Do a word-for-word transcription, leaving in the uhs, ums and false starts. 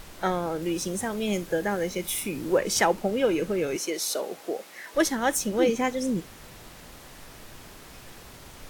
呃旅行上面得到的一些趣味，小朋友也会有一些收获。我想要请问一下，就是你